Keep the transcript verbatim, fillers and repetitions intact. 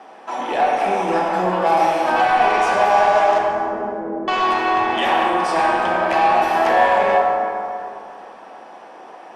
อยากขยับเข้าไปให้เธออยากรู้จัก